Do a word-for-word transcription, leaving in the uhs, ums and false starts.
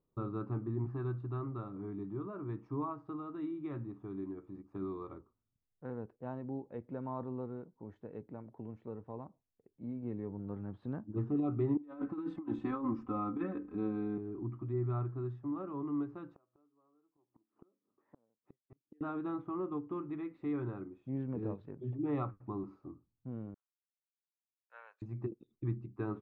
Zaten bilimsel açıdan da öyle diyorlar ve çoğu hastalığa da iyi geldiği söyleniyor fiziksel olarak. Evet yani bu eklem ağrıları, bu işte eklem kulunçları falan iyi geliyor bunların hepsine. Mesela benim bir arkadaşımın şey olmuştu abi. e, Utku diye bir arkadaşım var. Onun mesela çapraz bağları kopmuştu. Tedaviden sonra doktor direkt şey önermiş. Yüzme E, tavsiye ediyor. yüzme yapmalısın. Hmm. Evet. Fizik tedavisi bittikten